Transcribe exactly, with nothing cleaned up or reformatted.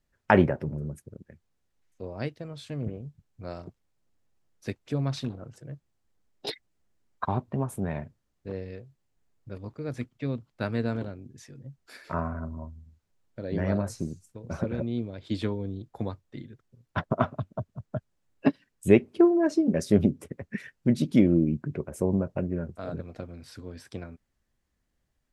ありだと思いますけどね。そう、相手の趣味が絶叫マシンなんですよね。変わってますね。で、で僕が絶叫ダメダメなんですよね。ああ。だから今悩ましい。そう、それに今非常に困っている。絶叫マシンが趣味って富士急行くとかそんな感じなんですかね。ああ、でも多分すごい好きなん